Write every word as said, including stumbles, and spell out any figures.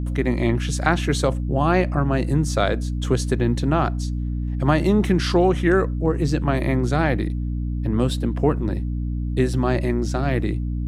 getting anxious, ask yourself, why are my insides twisted into knots? Am I in control here, or is it my anxiety? And most importantly, is my anxiety